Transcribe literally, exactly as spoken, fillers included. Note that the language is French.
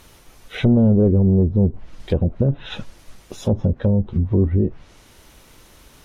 Chemin de la Grande Maison quarante-neuf, cent cinquante Baugé